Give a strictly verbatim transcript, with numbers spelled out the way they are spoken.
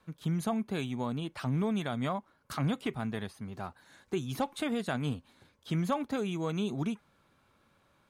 김성태 의원이 당론이라며 강력히 반대를 했습니다. 근데 이석채 회장이 김성태 의원이 우리